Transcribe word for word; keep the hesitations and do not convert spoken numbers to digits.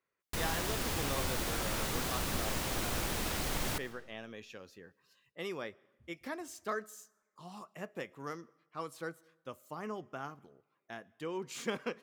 Yeah, I'd love people to know that we're, uh, we're talking about uh, favorite anime shows here. Anyway, it kind of starts all epic. Remember how it starts? The final battle at Dojo